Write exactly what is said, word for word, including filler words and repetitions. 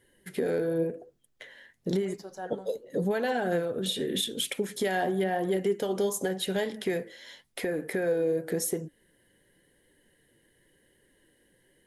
Que les, Oui, totalement. voilà, euh, je, je- je trouve qu'il y a, il y a, il y a des tendances naturelles que, que, que, que c'est